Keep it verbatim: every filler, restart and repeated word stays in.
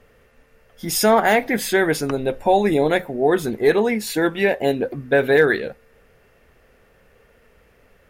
He saw active service in the Napoleonic Wars in Italy, Serbia and Bavaria.